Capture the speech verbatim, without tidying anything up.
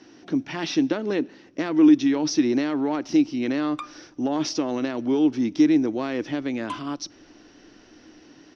compassion. Don't let our religiosity and our right thinking and our lifestyle and our worldview get in the way of having our hearts